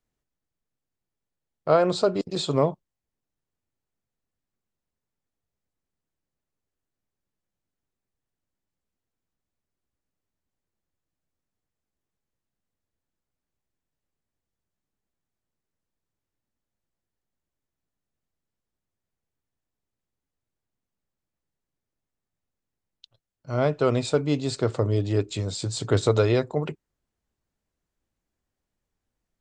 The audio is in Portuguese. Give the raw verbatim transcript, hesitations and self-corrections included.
Ah, eu não sabia disso, não. Ah, então eu nem sabia disso, que a família tinha sido sequestrada aí. É complicado.